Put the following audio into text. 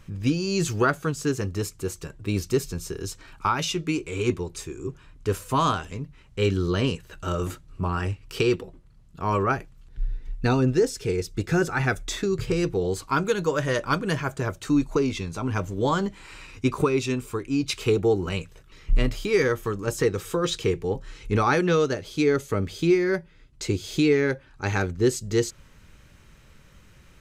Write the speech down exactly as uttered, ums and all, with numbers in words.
these references and dis distant, these distances, I should be able to define a length of my cable. All right. Now in this case, because I have two cables, I'm going to go ahead, I'm going to have to have two equations. I'm going to have one equation for each cable length. And here for, let's say, the first cable, you know, I know that here from here to here, I have this distance.